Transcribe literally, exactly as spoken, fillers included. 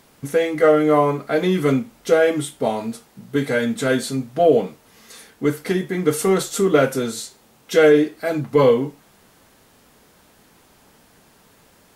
thing going on, and even James Bond became Jason Bourne, with keeping the first two letters J and Bo